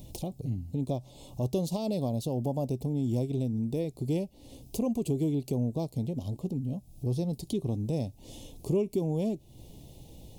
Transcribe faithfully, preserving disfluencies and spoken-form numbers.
더라고요. 음. 그러니까 어떤 사안에 관해서 오바마 대통령이 이야기를 했는데 그게 트럼프 저격일 경우가 굉장히 많거든요. 요새는 특히 그런데 그럴 경우에